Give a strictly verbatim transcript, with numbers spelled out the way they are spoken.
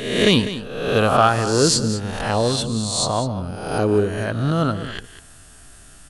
But if I had listened to Alice and Solomon, I would have had none of it.